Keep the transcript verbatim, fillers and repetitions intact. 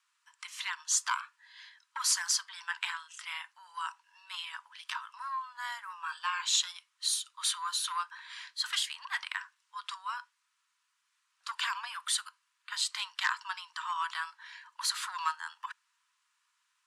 det främsta. Och sen så blir man äldre och med olika hormoner och man lär sig och så, så, så försvinner det. Och då, då kan man ju också kanske tänka att man inte har den och så får man den bort.